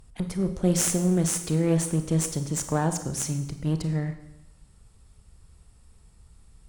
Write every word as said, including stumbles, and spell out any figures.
and to a place so mysteriously distant as Glasgow seemed to be to her.